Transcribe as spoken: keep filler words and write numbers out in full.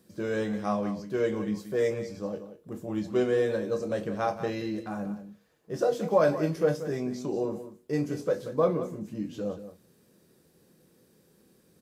doing, how he's doing all these things, he's like with all these women, and it doesn't make him happy, and it's actually quite an interesting sort of introspective moment from Future.